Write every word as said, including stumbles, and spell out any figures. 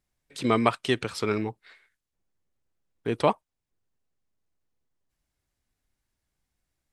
qui m'a marqué personnellement. Et toi?